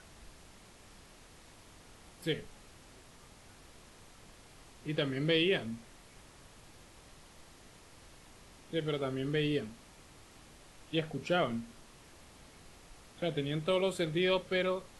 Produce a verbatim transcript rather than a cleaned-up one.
Sí. Y también veían. Sí, pero también veían. Y escuchaban. O sea, tenían todos los sentidos, pero